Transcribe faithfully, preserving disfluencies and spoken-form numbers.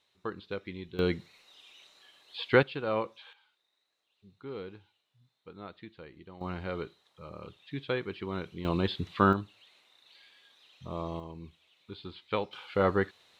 important step. You need to stretch it out good, but not too tight. You don't want to have it uh, too tight, but you want it, you know, nice and firm. Um, this is felt fabric.